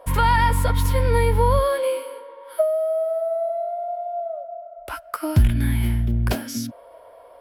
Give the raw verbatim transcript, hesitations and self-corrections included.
по собственной воле, покорная Господь.